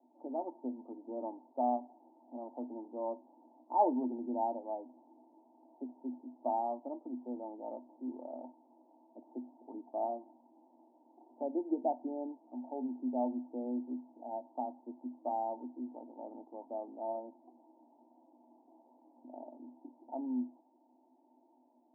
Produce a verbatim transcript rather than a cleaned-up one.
because I was sitting pretty good on the stock, and I was hoping it would go up. I was looking to get out at like six sixty-five, but I'm pretty sure it only got up to uh, like six forty-five. So I did get back in. I'm holding two thousand shares, which at five fifty-five, which is like eleven or twelve thousand dollars. Um, I'm